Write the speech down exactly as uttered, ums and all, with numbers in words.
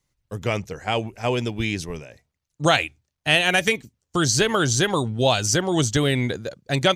or Gunther? How how in the weeds were they? Right. And, and I think for Zimmer, Zimmer was. Zimmer was doing, and Gunther